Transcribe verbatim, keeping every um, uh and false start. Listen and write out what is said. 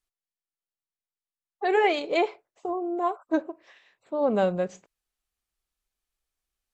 古い、え、そんな。そうなんだ、ちょっと